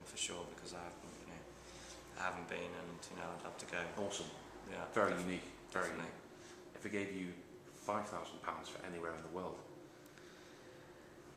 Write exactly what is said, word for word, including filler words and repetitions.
for sure, because I haven't, you know, I haven't been, and you know, I'd love to go. Awesome. Yeah. Very definitely. unique. Very definitely. unique. If I gave you five thousand pounds for anywhere in the world,